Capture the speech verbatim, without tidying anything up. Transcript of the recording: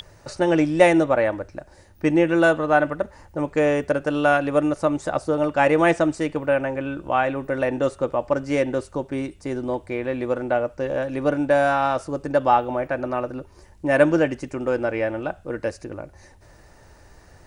പ്രശ്നങ്ങളില്ല എന്ന് പറയാൻ പറ്റില്ല. പിന്നീടുള്ള പ്രധാനപ്പെട്ട നമുക്ക് ഇത്തരത്തിലുള്ള ലിവറിന് സംശ അസുഖങ്ങൾ കാര്യമായി സംശയിക്കപ്പെടുകയാണെങ്കിൽ വായിലോട്ടുള്ള എൻഡോസ്കോപ്പി, അപ്പർ ജി എൻഡോസ്കോപ്പി ചെയ്ത് നോക്കിയാൽ ലിവറിൻ്റെ അകത്ത് ലിവറിൻ്റെ അസുഖത്തിൻ്റെ ഭാഗമായിട്ട് അന്നനാളത്തിൽ ഞരമ്പ് തടിച്ചിട്ടുണ്ടോ എന്നറിയാനുള്ള ഒരു ടെസ്റ്റുകളാണ്.